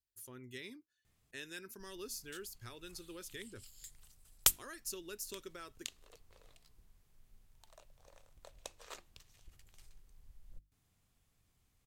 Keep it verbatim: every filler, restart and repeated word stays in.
fun game. And then from our listeners, Paladins of the West Kingdom. All right, so let's talk about the...